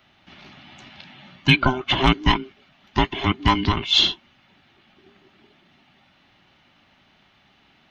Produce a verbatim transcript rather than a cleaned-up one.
They can't help them that help themselves.